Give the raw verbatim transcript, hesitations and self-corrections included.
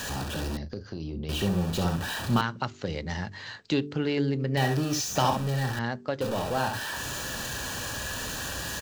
object เนี่ยก็คืออยู่ในช่วงวงจร mark up phase นะฮะจุด preliminary stop เนี่ยนะฮะก็จะบอกว่า